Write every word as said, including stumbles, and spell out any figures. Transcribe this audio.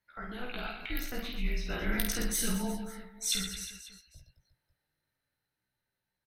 are now doctors, engineers, veterans, and civil services.